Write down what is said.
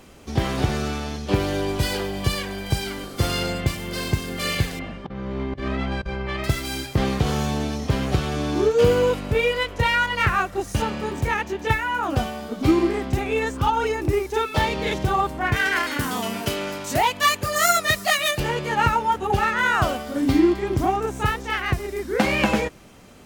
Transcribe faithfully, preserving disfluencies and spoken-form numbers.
Ooh, feeling down and out, cause something's got you down. A gloomy day is all you need to make it go frown. Take that gloomy day and make it all worthwhile. You can throw the sunshine if you grieve.